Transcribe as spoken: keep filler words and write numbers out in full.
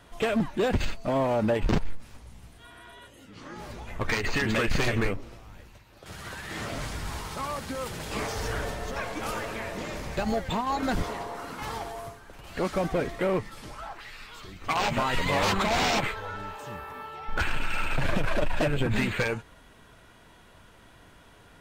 Get him! Yes! Oh, nice. Okay, seriously, nice save me. Demo palm! Go Complex, go! Oh my god! There's a defib.